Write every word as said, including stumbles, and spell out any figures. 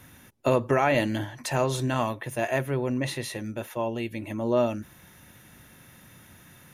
O'Brien tells Nog that everyone misses him before leaving him alone.